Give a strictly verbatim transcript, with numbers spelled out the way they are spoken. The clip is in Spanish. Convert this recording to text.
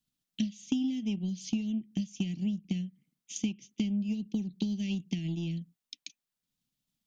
Así la devoción hacia Rita se extendió por toda Italia.